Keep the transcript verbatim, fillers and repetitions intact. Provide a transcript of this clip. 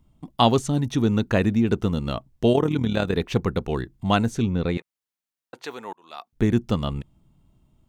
അവസാനിച്ചുവെന്ന് കരുതിയിടത്തുനിന്ന് പോറലുമില്ലാതെ രക്ഷപ്പെട്ടപ്പോൾ മനസ്സിൽ നിറയെ പടച്ചവനോടുള്ള പെരുത്ത നന്ദി